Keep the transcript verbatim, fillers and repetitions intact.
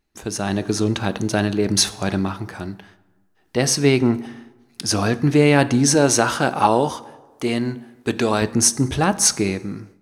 für seine Gesundheit und seine Lebensfreude machen kann. Deswegen sollten wir ja dieser Sache auch den bedeutendsten Platz geben.